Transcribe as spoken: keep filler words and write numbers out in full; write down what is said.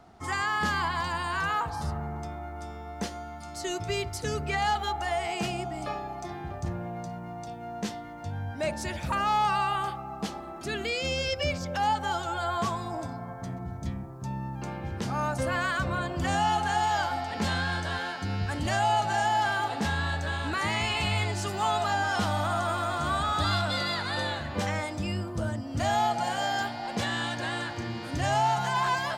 To be together, baby, makes it hard to leave each other alone. 'Cause I'm another, another, another, another man's woman, and you another, another, another